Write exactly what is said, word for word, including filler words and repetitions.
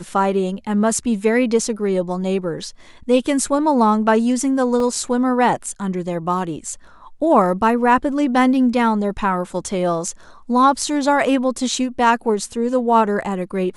fighting and must be very disagreeable neighbors. They can swim along by using the little swimmerettes under their bodies, or by rapidly bending down their powerful tails. Lobsters are able to shoot backwards through the water at a great